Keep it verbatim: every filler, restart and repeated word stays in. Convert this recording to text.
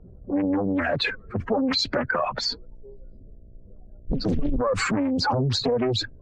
No match for former Spec Ops. It's one of our friends, homesteaders,